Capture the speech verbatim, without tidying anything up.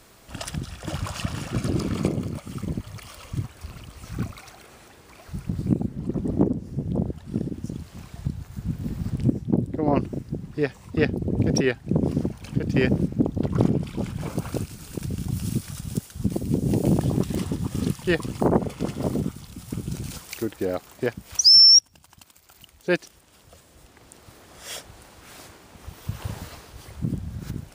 Come on. Here, here. Get here. Get here. Here. Good girl. Here. Sit.